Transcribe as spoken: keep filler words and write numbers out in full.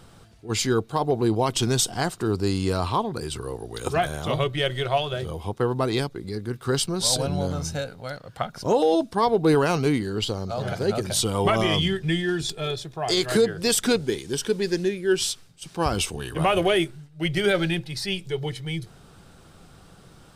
Of course, you're probably watching this after the uh, holidays are over with. Right. Now. So I hope you had a good holiday. So hope everybody up and get a good Christmas. Well, when and, will uh, this hit? Where, approximately? Oh, probably around New Year's. I'm okay, thinking okay. so. Might um, be a year, New Year's uh, surprise. It right could. Here. This could be. This could be the New Year's surprise for you. And right by the now. way, we do have an empty seat, which means